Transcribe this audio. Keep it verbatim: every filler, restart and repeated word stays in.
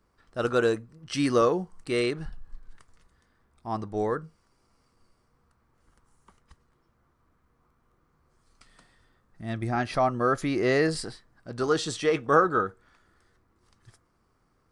That'll go to G-Lo, Gabe, on the board. And behind Sean Murphy is a delicious Jake Burger.